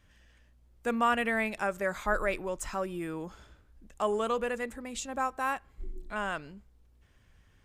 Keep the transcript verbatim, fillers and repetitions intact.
The monitoring of their heart rate will tell you a little bit of information about that. Um,